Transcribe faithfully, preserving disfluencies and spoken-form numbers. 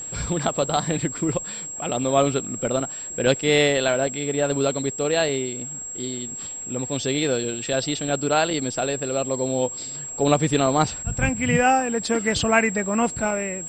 Una patada en el culo, hablando mal, perdona, pero es que la verdad es que quería debutar con victoria y, y lo hemos conseguido. Yo soy así, soy natural y me sale celebrarlo como, como un aficionado más. La tranquilidad, el hecho de que Solari te conozca, de